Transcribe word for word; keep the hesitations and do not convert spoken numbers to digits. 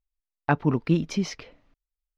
Apologetisk